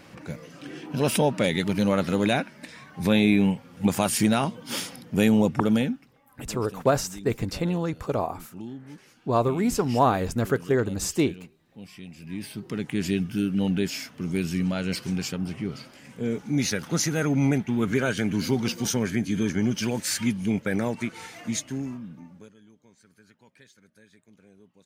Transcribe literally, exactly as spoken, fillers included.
Okay. Em relação ao P E G, é continuar a trabalhar. Vem uma fase final, vem um apuramento. It's a request they continually put off, while the reason why is never clear to Mystique. Conscientes disso para que a gente não deixe, por vezes, imagens como deixamos aqui hoje. Uh, Mister, considera o momento, a viragem do jogo, a expulsão aos vinte e dois minutos, logo seguido de um penalti. Isto baralhou com certeza qualquer estratégia que um treinador possa...